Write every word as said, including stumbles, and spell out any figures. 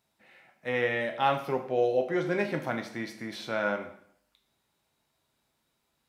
ε, άνθρωπο ο οποίος δεν έχει εμφανιστεί στις, ε,